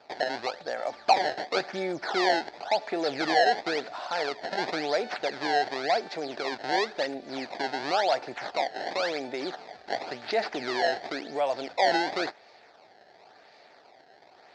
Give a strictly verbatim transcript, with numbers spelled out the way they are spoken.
Ends up there. If you create popular videos with high retention rates that viewers like to engage with, then YouTube is more likely to start showing these or suggested videos to relevant audiences.